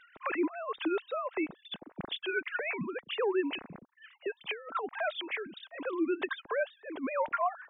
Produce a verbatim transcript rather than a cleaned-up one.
twenty miles to the southeast stood a train with a killed engine, hysterical passengers, and a looted express and mail car.